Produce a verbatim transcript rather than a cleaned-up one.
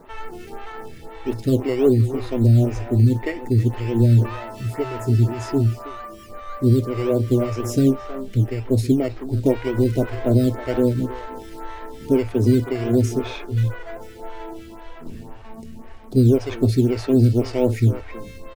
Portanto, agora em função da asa que eu marquei, que eu vou trabalhar informações e assuntos, eu vou trabalhar com a asa cem, portanto é aproximar porque o calculador está preparado para, para fazer todas essas, todas essas considerações em relação ao filme.